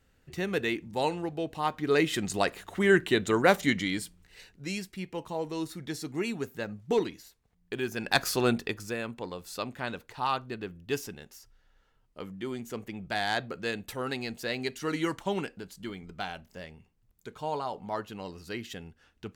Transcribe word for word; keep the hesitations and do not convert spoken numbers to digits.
intimidate vulnerable populations like queer kids or refugees, these people call those who disagree with them bullies. It is an excellent example of some kind of cognitive dissonance, of doing something bad, but then turning and saying it's really your opponent that's doing the bad thing. To call out marginalization, to